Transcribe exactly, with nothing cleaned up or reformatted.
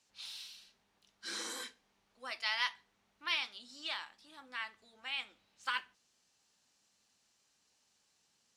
กูหายใจแล้วแม่งไอ้เหี้ยที่ทำงานกูแม่งสัตว์